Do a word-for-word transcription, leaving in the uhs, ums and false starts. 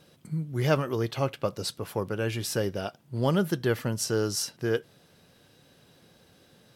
We haven't really talked about this before, but as you say that, one of the differences that